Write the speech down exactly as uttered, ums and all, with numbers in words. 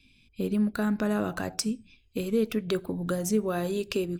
eri mu Kampala wakati era etudde ku bugazi bw'ayiika